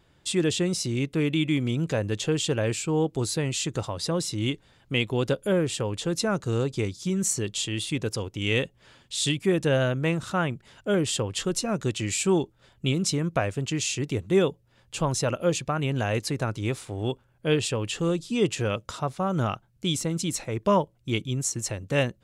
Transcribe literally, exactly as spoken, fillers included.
续了升息，对利率敏感的车市来说不算是个好消息。美国的二手车价格也因此持续的走跌。十月的 Manheim 二手车价格指数年减 百分之十点六， 创下了二十八年来最大跌幅。二手车业者 Carvana 第三季财报也因此惨淡，